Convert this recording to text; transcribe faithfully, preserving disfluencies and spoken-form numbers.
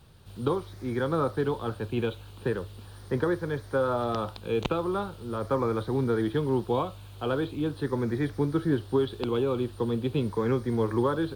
dos y Granada cero, Algeciras cero. Encabezan esta eh, tabla, la tabla de la segunda división, Grupo A, Alavés y Elche con veintiséis puntos y después el Valladolid con veinticinco. En últimos lugares,